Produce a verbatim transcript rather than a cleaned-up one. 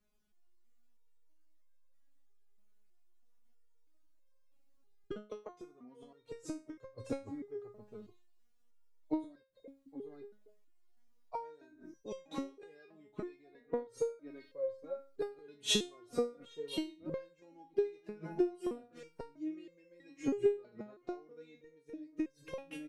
Kapatırdım o zaman, kesinlikle kapatırdım. Kesinlikle kapatırdım. O zaman, o zaman aynen uyku, eğer uykuya gerek varsa, gerek varsa, yani öyle bir şey varsa, bir şey varsa bence o noktaya getirdim. Yemeği memeyi de çözüyorlardı. Hatta orada yediğimiz yemekleri,